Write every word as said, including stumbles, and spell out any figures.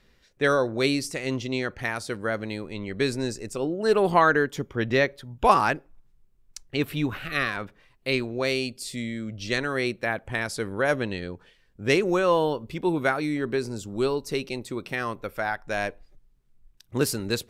There are ways to engineer passive revenue in your business. It's a little harder to predict, but if you have a way to generate that passive revenue, they will, people who value your business will take into account the fact that, listen, this